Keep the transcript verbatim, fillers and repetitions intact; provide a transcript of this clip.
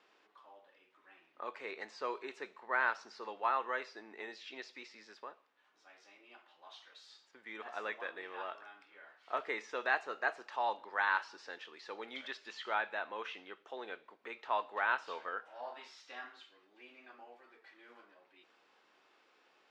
called a grain. Okay, and so it's a grass, and so the wild rice in, in its genus species is what? Zizania palustris. It's a beautiful. That's I like that name a lot. Around here. Okay, so that's a that's a tall grass essentially. So when you right. just describe that motion, you're pulling a big tall grass over. All these stems, we're leaning them over the canoe, and they'll be.